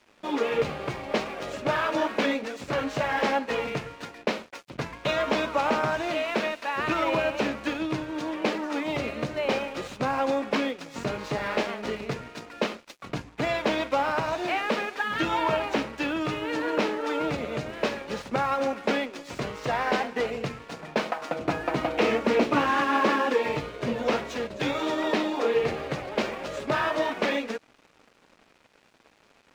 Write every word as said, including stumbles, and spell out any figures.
Smile will bring you sunshine day. Everybody, everybody, do what you do. The smile will bring you sunshine day. Everybody, everybody, do what you do. The smile will bring you sunshine day. Everybody, do what you do. Smile will bring you.